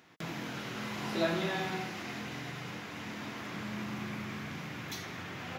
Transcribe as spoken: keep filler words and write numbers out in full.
Istilahnya